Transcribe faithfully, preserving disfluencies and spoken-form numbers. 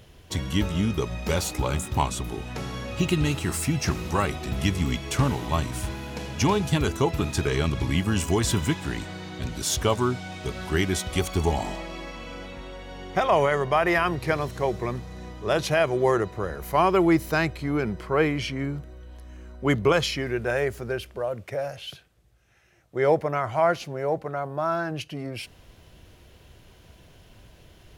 to give you the best life possible. He can make your future bright and give you eternal life. Join Kenneth Copeland today on the Believer's Voice of Victory and discover the greatest gift of all. Hello, everybody. I'm Kenneth Copeland. Let's have a word of prayer. Father, we thank you and praise you. We bless you today for this broadcast. We open our hearts and we open our minds to you.